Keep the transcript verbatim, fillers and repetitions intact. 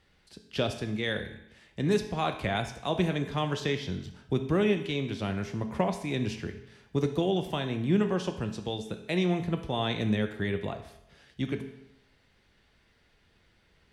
Justin Gary. In this podcast, I'll be having conversations with brilliant game designers from across the industry with a goal of finding universal principles that anyone can apply in their creative life. You could